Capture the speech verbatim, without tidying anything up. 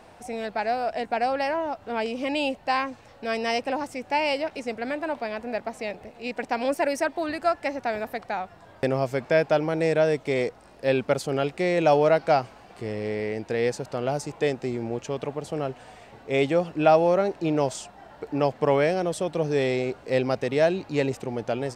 Sin el paro, el paro obrero no hay higienistas, no hay nadie que los asista a ellos y simplemente no pueden atender pacientes. Y prestamos un servicio al público que se está viendo afectado. Nos afecta de tal manera de que el personal que labora acá, que entre eso están las asistentes y mucho otro personal, ellos laboran y nos, nos proveen a nosotros de el material y el instrumental necesario.